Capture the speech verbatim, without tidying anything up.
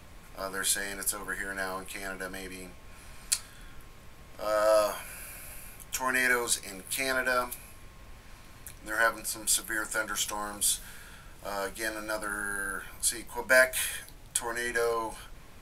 Uh, they're saying it's over here now in Canada, maybe. Uh, tornadoes in Canada. They're having some severe thunderstorms. Uh, again, another, let's see, Quebec tornado